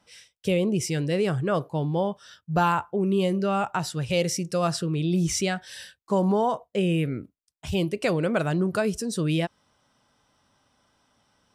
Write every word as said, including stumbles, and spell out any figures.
Qué bendición de Dios, ¿no? Cómo va uniendo a, a su ejército, a su milicia, cómo eh, gente que uno en verdad nunca ha visto en su vida